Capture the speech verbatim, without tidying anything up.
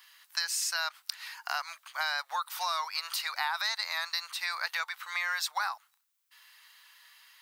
this uh, um, uh, workflow into Avid and into Adobe Premiere as well.